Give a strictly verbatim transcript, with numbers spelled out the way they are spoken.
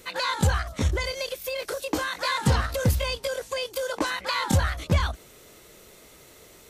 Now drop, let a nigga see the coochie pop. Now drop, do the snake, do the freak, do the wop. Now drop, yo.